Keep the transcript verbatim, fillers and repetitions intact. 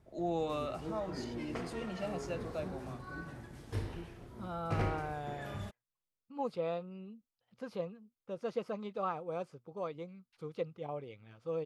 我好奇，所以你现在还是在做代工吗？呃，目前之前的这些生意都还维持，不过已经逐渐凋零了，所以